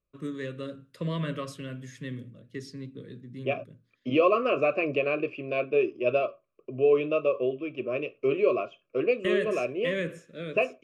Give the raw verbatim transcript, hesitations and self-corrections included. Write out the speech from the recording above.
veya da tamamen rasyonel düşünemiyorlar. Kesinlikle öyle dediğin ya, gibi. İyi olanlar zaten genelde filmlerde ya da bu oyunda da olduğu gibi hani ölüyorlar. Ölmek zorundalar. Evet, Niye? Evet, evet. Sen